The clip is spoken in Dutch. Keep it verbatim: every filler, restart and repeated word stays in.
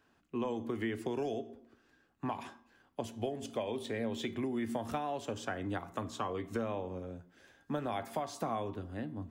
lopen weer voorop. Maar als bondscoach, hè, als ik Louis van Gaal zou zijn, ja, dan zou ik wel uh, mijn hart vasthouden. Hè, want